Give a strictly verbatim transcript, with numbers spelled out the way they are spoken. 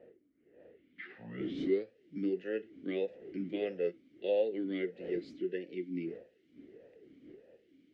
Tricia, Mildred, Ralph, and Vonda all arrived yesterday evening.